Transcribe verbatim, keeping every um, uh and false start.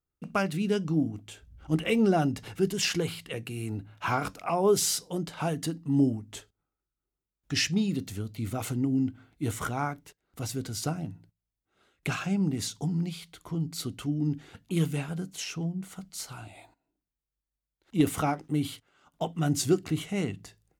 bald wieder gut, und England wird es schlecht ergehen, hart aus und haltet Mut. Geschmiedet wird die Waffe nun, ihr fragt, was wird es sein? Geheimnis, um nicht kundzutun, ihr werdet's schon verzeihen. Ihr fragt mich, ob man's wirklich hält.